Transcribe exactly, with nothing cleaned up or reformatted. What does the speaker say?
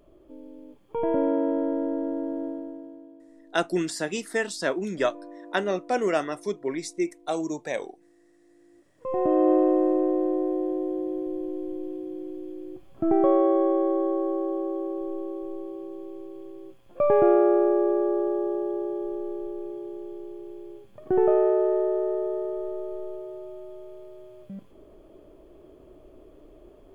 Aconseguí fer-se un lloc en el panorama futbolístic europeu.